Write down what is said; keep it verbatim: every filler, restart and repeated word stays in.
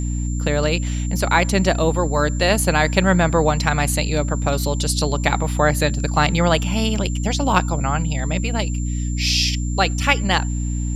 clearly. And so I tend to overword this. And I can remember one time I sent you a proposal just to look at before I sent it to the client. And you were like, hey, like there's a lot going on here. Maybe like, shh, like tighten up.